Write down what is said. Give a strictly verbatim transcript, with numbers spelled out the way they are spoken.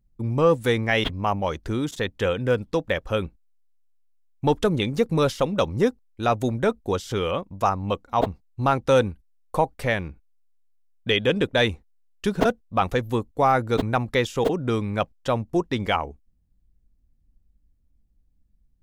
mơ về ngày mà mọi thứ sẽ trở nên tốt đẹp hơn. Một trong những giấc mơ sống động nhất là vùng đất của sữa và mật ong mang tên Cockham. Để đến được đây, trước hết bạn phải vượt qua gần năm cây số đường ngập trong pudding gạo.